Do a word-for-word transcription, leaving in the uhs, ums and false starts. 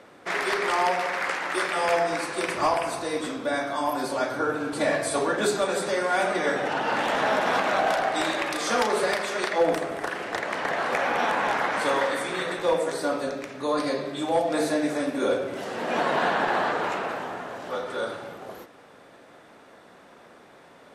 Getting all, getting all these kids off the stage and back on is like herding cats, so we're just going to stay right here. The, the show is actually over. So if you need to go for something, go ahead. You won't miss anything good. But, uh,